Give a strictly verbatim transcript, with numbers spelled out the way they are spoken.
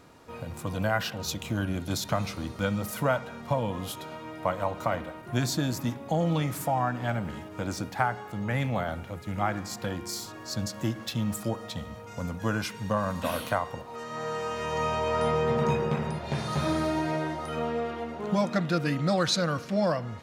and for the national security of this country than the threat posed by Al-Qaeda. This is the only foreign enemy that has attacked the mainland of the United States since eighteen fourteen, when the British burned our capital. Welcome to the Miller Center Forum.